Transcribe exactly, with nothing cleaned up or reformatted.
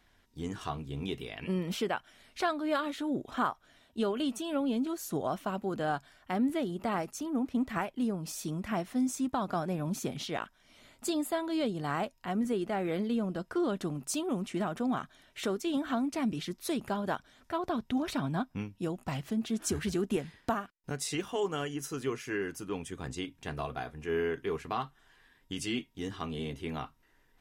银行营业点。嗯，是的，上个月二十五号，有利金融研究所发布的 M Z 一代金融平台利用形态分析报告内容显示啊，近三个月以来 M Z 一代人利用的各种金融渠道中啊，手机银行占比是最高的，高到多少呢？嗯，有 百分之九十九点八。 那其后呢，依次就是自动取款机占到了 百分之六十八， 以及银行营业厅啊。